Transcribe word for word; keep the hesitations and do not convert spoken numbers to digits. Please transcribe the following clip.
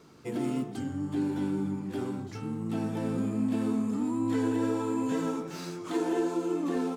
Every dream come true.